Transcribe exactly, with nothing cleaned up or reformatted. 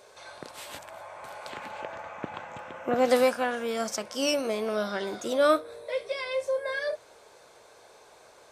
Creo que te voy a dejar el video hasta aquí. Mi nombre es Valentino.